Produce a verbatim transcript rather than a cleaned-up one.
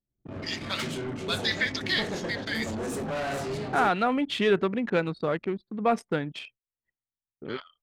Mas tem feito o quê? Você tem feito? Ah, não, mentira, tô brincando só, é que eu estudo bastante. Eu